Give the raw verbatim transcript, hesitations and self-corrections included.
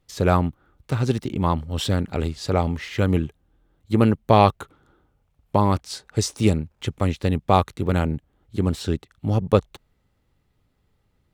سلام تہٕ حضرتِ امام حسین علیہ السلام شٲمِل یِمن پاک پانژھ ہستین چھِ پنجتن پاک تہِ وانان یِمن سۭتۍ محبت